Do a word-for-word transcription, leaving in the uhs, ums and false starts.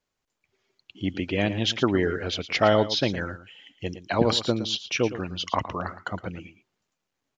He began his career as a child singer in Elliston's Children's Opera Company.